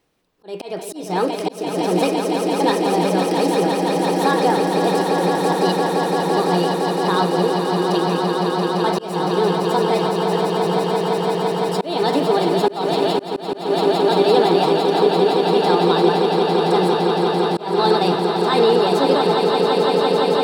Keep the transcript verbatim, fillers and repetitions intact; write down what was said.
我哋繼續思想成績，今日我哋繼續睇住三章一節十節，我係教會情開始嘅時候點樣心低。除非人嘅天賦，我哋唔會信講嘅。我哋因為你係宇宙萬物真神，愛我哋，差你耶穌基督。